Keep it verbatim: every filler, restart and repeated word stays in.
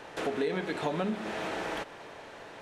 Probleme bekommen.